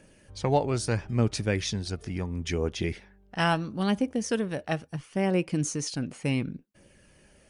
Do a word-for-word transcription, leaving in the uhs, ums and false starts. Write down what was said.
So what was the motivations of the young Georgie? Um, well, I think there's sort of a, a fairly consistent theme.